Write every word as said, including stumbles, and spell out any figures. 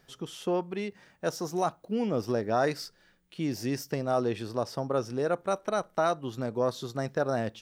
sobre essas lacunas legais que existem na legislação brasileira para tratar dos negócios na internet.